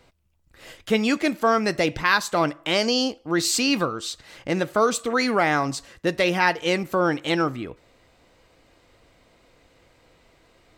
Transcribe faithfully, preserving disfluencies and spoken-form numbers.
Can you confirm that they passed on any receivers in the first three rounds that they had in for an interview?